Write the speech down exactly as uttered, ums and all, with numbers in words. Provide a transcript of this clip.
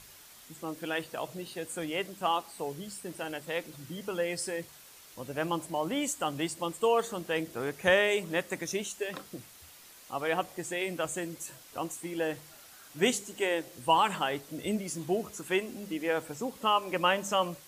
dass man vielleicht auch nicht jetzt so jeden Tag so liest in seiner täglichen Bibellese. Oder wenn man es mal liest, dann liest man es durch und denkt, okay, nette Geschichte. Aber ihr habt gesehen, da sind ganz viele wichtige Wahrheiten in diesem Buch zu finden, die wir versucht haben, gemeinsam